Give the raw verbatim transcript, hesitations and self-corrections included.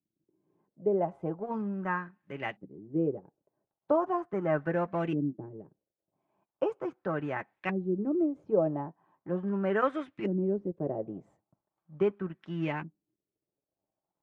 de la segunda, de la tercera, todas de la Europa oriental. Esta historia casi no menciona los numerosos pioneros sefaradíes de Turquía,